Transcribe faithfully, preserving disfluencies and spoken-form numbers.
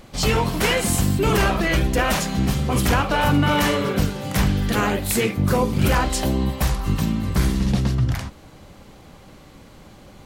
Tjochvis, lula wird dat, uns plapper mal dreißig platt.